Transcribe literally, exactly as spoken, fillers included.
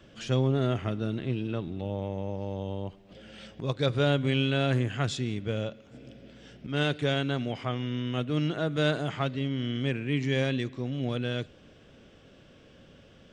يخشون أحدا إلا الله وكفى بالله حسيبا. ما كان محمد أبا أحد من رجالكم ولكن